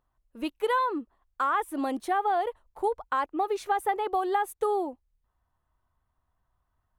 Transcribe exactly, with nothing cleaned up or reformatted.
विक्रम! आज मंचावर खूप आत्मविश्वासाने बोललास तू!